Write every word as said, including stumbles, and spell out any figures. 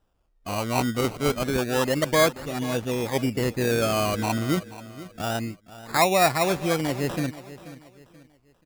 Uh, won both the other award and the book, and was a Hobie Baker uh, nominee. Um, how uh, how was the organization